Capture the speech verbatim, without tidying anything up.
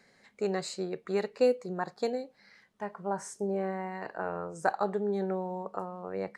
ty naší pírky, ty Martiny, tak vlastně za odměnu, jak